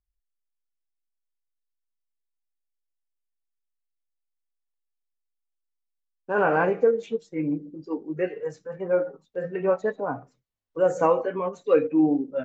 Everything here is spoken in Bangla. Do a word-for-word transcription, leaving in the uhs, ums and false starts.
না না, নারীটা সব সেমই, কিন্তু ওদের স্পেশাল স্পেশালিটি হচ্ছে একটা না, ওরা সাউথের মানুষ তো একটু